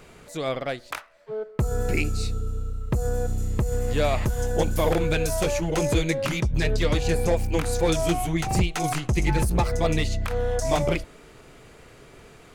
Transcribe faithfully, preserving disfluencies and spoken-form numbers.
zu erreichen. Bitch. Ja, und warum, wenn es euch Hurensöhne gibt, nennt ihr euch es hoffnungsvoll so Suizidmusik? Digga, das macht man nicht. Man bricht